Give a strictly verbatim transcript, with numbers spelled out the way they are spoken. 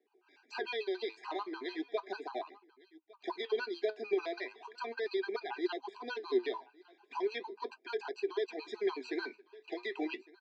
타이밍이 자막명에 육박합니다. 경기도는 이 같은 논란에 참배지부는 아니라고 선을 그으며 경기북부 특별자치도의 정식 명칭은 경기도민